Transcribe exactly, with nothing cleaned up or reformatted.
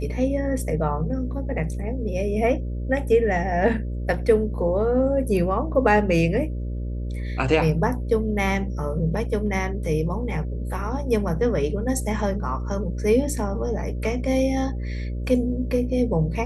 chị thấy ờ, Sài Gòn nó không có cái đặc sản gì hay hết, nó chỉ là tập trung của nhiều món của ba miền ấy. À thế à? Miền Bắc Trung Nam, ở miền Bắc Trung Nam thì món nào cũng có, nhưng mà cái vị của nó sẽ hơi ngọt hơn một xíu so với lại các cái ờ, cái cái cái vùng khác